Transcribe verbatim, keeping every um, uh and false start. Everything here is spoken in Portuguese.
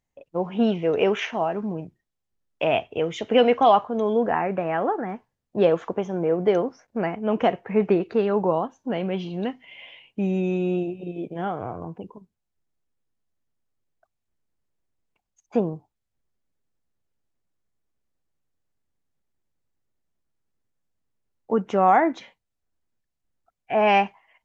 É horrível, eu choro muito. É, eu cho- porque eu me coloco no lugar dela, né? E aí eu fico pensando, meu Deus, né? Não quero perder quem eu gosto, né? Imagina. E não, não, não tem como. Sim, o George é.